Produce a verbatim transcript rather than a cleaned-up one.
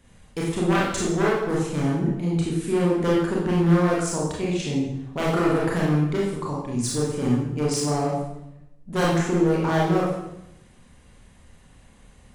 If to want to work with him and to feel there could be no exaltation like overcoming difficulties with him is love, then truly I love